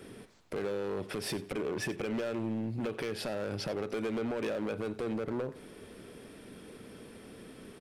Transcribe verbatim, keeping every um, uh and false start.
pero pues si, si premian lo que es saber de memoria en vez de entenderlo,